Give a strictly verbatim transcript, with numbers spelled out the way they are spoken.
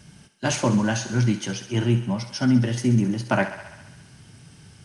Las fórmulas, los dichos y ritmos son imprescindibles para